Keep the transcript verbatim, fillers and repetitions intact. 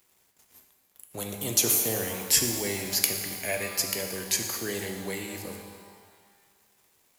When interfering, two waves can be added together to create a wave of